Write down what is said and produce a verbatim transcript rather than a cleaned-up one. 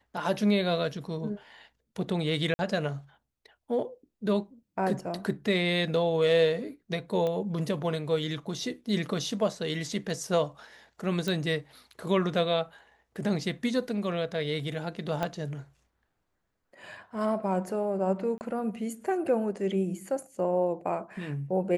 나중에 가가지고 음, 보통 얘기를 하잖아. 어, 너 그, 맞아. 그때 너 왜 내 거 문자 보낸 거 읽고 씹, 읽고 씹었어, 일씹했어. 그러면서 이제 그걸로다가 그 당시에 삐졌던 걸 갖다가 얘기를 하기도 하잖아. 아, 맞아. 나도 그런 비슷한 경우들이 있었어. 막, 음. 뭐,